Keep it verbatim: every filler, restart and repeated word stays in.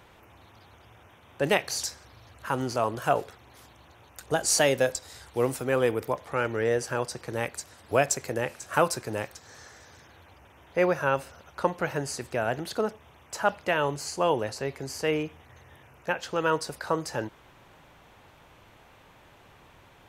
The next hands-on help. Let's say that we're unfamiliar with what primary is, how to connect, where to connect, how to connect. Here we have a comprehensive guide. I'm just going to tab down slowly so you can see the actual amount of content.